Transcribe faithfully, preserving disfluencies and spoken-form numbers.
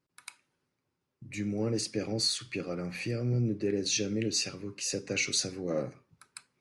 Du moins l'espérance, soupira l'infirme, ne délaisse jamais le cerveau qui s'attache au savoir.